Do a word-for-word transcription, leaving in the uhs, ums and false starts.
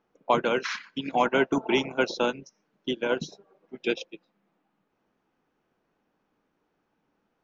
orders in order to bring her son's killers to justice.